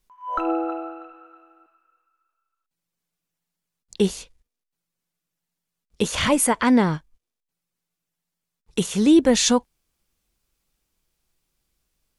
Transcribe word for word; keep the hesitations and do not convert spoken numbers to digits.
Ich. Ich heiße Anna. Ich liebe Schoko.